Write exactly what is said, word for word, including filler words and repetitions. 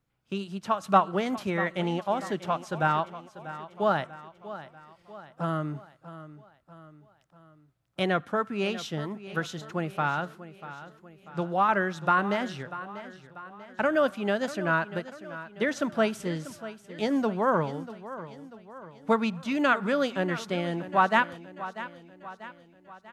He, he talks about wind here, and he also talks about what? Um, an appropriation, verses twenty-five, the waters by measure. I don't know if you know this or not, but there's some places in the world where we do not really understand why that